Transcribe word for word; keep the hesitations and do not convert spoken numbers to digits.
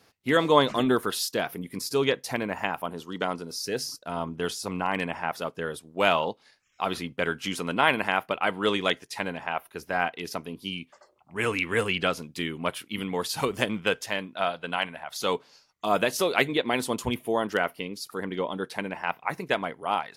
Here I'm going under for Steph, and you can still get ten and a half on his rebounds and assists. Um, there's some nine and a halves out there as well. Obviously, better juice on the nine and a half, but I really like the ten and a half because that is something he really, really doesn't do much, even more so than the ten, uh, the nine and a half. So uh, that's still I can get minus one twenty-four on DraftKings for him to go under ten and a half. I think that might rise.